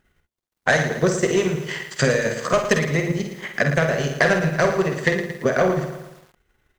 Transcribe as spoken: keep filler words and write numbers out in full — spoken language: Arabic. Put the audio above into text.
ايوه بص ايه، في في خط رجلين دي، انا بتاع ده ايه، انا من اول الفيلم واول